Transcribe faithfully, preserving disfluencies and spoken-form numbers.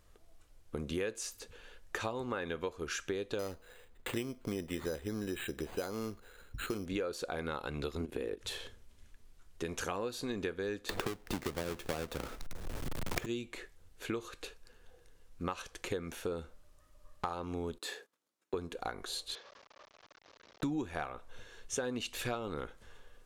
Und jetzt, kaum eine Woche später, klingt mir dieser himmlische Gesang schon wie aus einer anderen Welt. Denn draußen in der Welt tobt die Gewalt weiter. Krieg, Flucht, Machtkämpfe, Armut und Angst. Du, Herr, sei nicht ferne,